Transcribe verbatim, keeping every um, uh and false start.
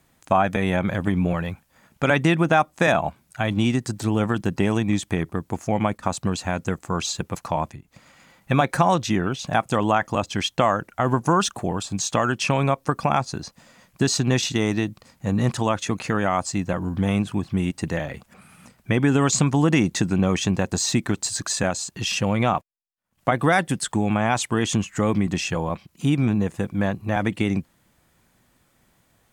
five a.m. every morning. But I did without fail. I needed to deliver the daily newspaper before my customers had their first sip of coffee. In my college years, after a lackluster start, I reversed course and started showing up for classes. This initiated an intellectual curiosity that remains with me today. Maybe there was some validity to the notion that the secret to success is showing up. By graduate school, my aspirations drove me to show up, even if it meant navigating